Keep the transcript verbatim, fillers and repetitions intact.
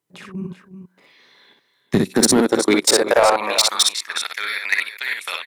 Teď jsme v takové centrální místnosti, není to